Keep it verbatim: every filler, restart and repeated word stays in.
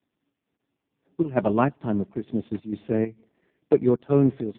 We'll have a lifetime of Christmas, as you say, but your tone feels